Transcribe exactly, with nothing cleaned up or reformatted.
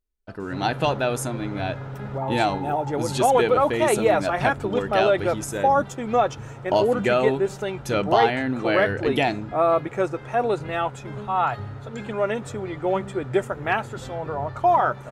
locker room. I thought that was something that, you know, was just a bit of a phase, something that Pep could work out, but he said, far too much in order to get this thing to Bayern, where, again, uh, because the pedal is now too high. Something you can run into when you're going to a different master cylinder on a car.